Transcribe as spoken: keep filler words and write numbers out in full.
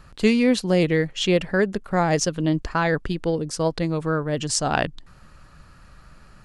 Two years later, she had heard the cries of an entire people exulting over a regicide.